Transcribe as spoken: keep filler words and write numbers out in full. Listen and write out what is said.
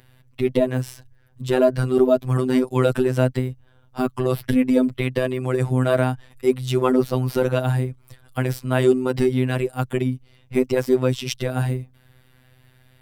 Tetanus, ज्याला धनुर्वात म्हणूनही ओळखले जाते, हा क्लोस्ट्रिडियम टेटानीमुळे होणारा एक जीवाणू संसर्ग आहे आणि स्नायूंमध्ये येणारी आकडी हे त्याचे वैशिष्ट्य आहे.